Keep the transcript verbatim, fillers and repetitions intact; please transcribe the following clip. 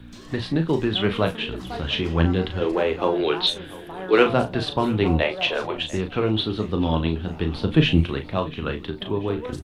Miss Nickleby's reflections, as she wended her way homewards, were of that desponding nature which the occurrences of the morning had been sufficiently calculated to awaken.